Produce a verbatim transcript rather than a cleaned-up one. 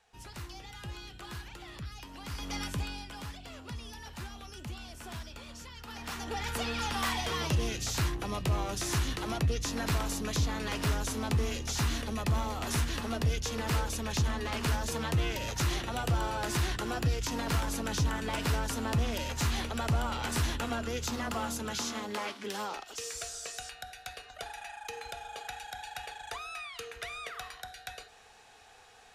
I'm a boss, I'm a bitch and a boss, I'ma shine like glass. I'm a bitch, I'm a boss, I'm a bitch and a boss, I'ma shine like glass. I'm a bitch, I'm a boss, I'm a bitch and a boss, I'ma shine like glass. I'm a bitch, I'm a boss, I'm a bitch and a boss, I'ma shine like glass.